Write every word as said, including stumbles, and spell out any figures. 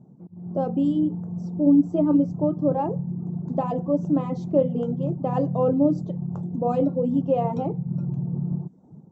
तो अभी स्पून से हम इसको थोड़ा दाल को स्मैश कर लेंगे। दाल ऑलमोस्ट बॉईल हो ही गया है।